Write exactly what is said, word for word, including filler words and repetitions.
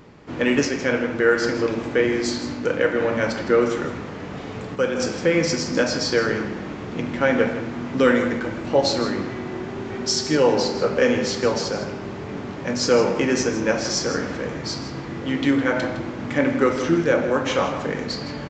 And it is a kind of embarrassing little phase that everyone has to go through. But it's a phase that's necessary in kind of learning the compulsory skills of any skill set. And so it is a necessary phase. You do have to kind of go through that workshop phase